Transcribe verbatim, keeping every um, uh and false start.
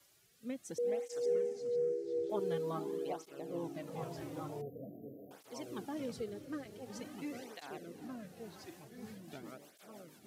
Metsästä, metsästä, onnenlanku ja ruuken onnenlanku. Ja sitten mä tajusin, että mä en keksi yhtään. Mä en keksi yhtään.